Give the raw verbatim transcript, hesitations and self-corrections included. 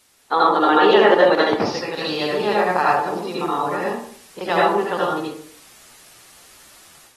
En la manera de banyar-se que li havia agafat a última hora era una calamita.